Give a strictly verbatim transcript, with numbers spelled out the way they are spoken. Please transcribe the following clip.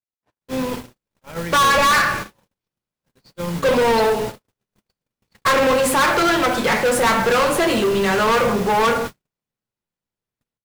para como armonizar todo el maquillaje, o sea, bronzer, iluminador, rubor,